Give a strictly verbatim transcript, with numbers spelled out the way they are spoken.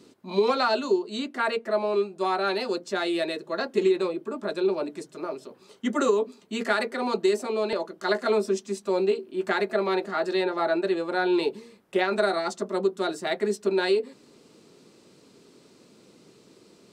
మూలాలు ఈ కార్యక్రమం ద్వారానే వచ్చాయి అనేది కూడా తెలియడం ఇప్పుడు ప్రజలను వణికిస్తున్న అంశం. ఇప్పుడు ఈ కార్యక్రమం దేశంలోనే ఒక కలకలం సృష్టిస్తోంది. ఈ కార్యక్రమానికి హాజరైన వారందరి వివరాలని కేంద్ర రాష్ట్ర ప్రభుత్వాలు సేకరిస్తున్నాయి.